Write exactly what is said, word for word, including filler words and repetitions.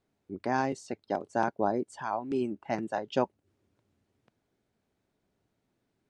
唔該食油炸鬼炒麵艇仔粥